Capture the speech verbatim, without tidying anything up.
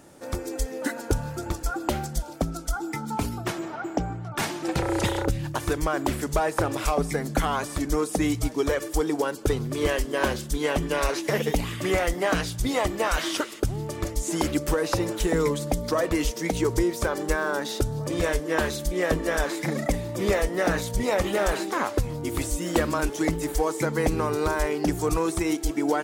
Man, if you buy some house and cars, you know, say you go left only one thing. Me and Nash, me and Nash, me and Nash, me and Nash. See, depression kills. Try the street, your babe some Nash. Me and Nash, me and Nash, me and Nash, me and Nash. If you see a man twenty-four seven online, you for no say he be one.